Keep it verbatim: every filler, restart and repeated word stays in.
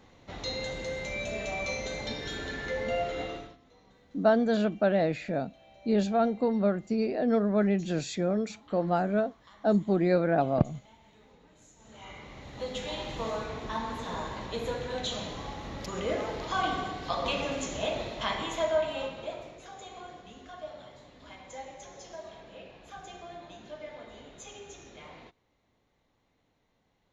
Van desaparèixer i es van convertir en urbanitzacions com ara Empúria Brava.